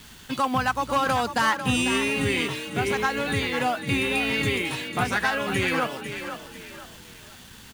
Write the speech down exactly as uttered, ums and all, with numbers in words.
Como la cocorota y va a sacar un libro y va a sacar un libro.